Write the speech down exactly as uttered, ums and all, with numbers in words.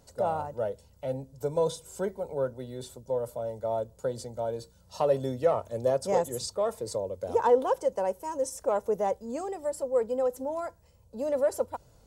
God. Uh, right. And the most frequent word we use for glorifying God, praising God, is hallelujah. And that's yes. what your scarf is all about. Yeah, I loved it that I found this scarf with that universal word. You know, it's more universal.